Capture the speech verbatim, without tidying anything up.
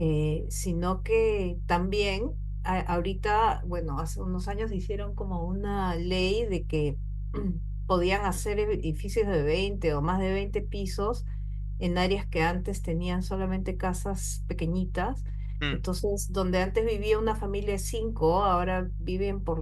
eh, sino que también a- ahorita, bueno, hace unos años hicieron como una ley de que podían hacer edificios de veinte o más de veinte pisos en áreas que antes tenían solamente casas pequeñitas. Mm. Entonces, donde antes vivía una familia de cinco, ahora viven por